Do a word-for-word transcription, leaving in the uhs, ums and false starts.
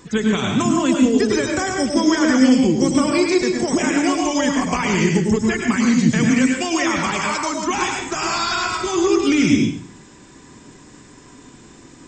Take care. No, no, it's this is the type of phone where I want to. Because my engine is cold. Where I want no way if I buy it. It will protect my engine. And with the phone where I buy, I go drive. Absolutely.